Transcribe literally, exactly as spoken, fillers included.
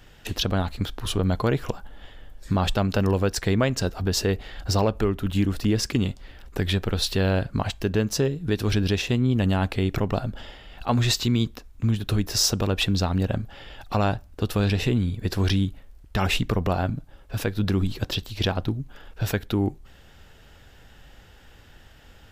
že třeba nějakým způsobem jako rychle. Máš tam ten lovecký mindset, aby si zalepil tu díru v té jeskyni. Takže prostě máš tendenci vytvořit řešení na nějaký problém. A můžeš s tím jít, můžeš do toho jít se sebe lepším záměrem, ale to tvoje řešení vytvoří další problém v efektu druhých a třetích řádů, v efektu